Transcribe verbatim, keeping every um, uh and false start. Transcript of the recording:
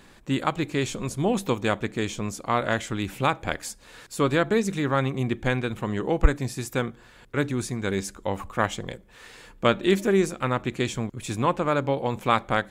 The applications, most of the applications are actually Flatpaks. So they are basically running independent from your operating system, reducing the risk of crashing it. But if there is an application which is not available on Flatpak,